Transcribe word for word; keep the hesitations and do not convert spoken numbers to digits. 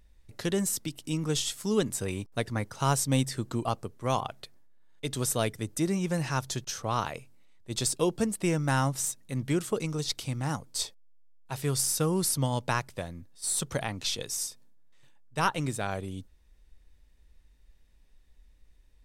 I couldn't speak English fluently like my classmates who grew up abroad. It was like they didn't even have to try. They just opened their mouths and beautiful English came out. I feel so small back then, super anxious. That anxiety